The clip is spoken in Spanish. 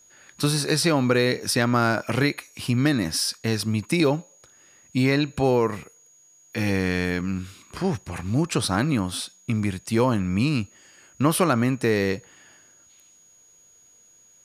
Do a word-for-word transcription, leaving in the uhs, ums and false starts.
Entonces ese hombre se llama Rick Jiménez, es mi tío, y él por, eh, uf, por muchos años invirtió en mí. No solamente